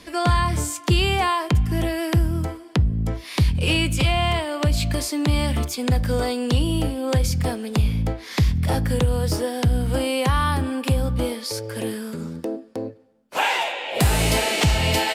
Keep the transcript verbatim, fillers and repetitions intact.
Глазки открыл, и девочка смерти наклонилась ко мне, как розовый ангел без крыл.